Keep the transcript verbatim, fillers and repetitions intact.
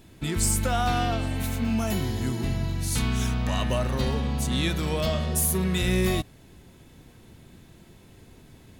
Не встав, молюсь, побороть едва сумею.